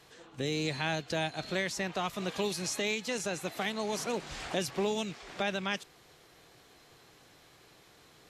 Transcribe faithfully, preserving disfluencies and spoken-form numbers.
They had uh, a player sent off in the closing stages as the final whistle is blown by the match.